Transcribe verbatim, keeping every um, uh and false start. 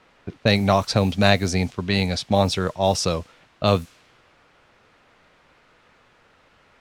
thank Knox Homes Magazine for being a sponsor also of